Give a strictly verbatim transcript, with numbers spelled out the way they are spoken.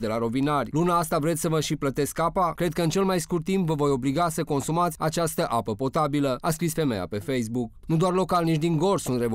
de la rovinari. Luna asta vreți să vă și plătesc apa? Cred că în cel mai scurt timp vă voi obliga să consumați această apă potabilă, a scris femeia pe Facebook. Nu doar localnici din Gorj sunt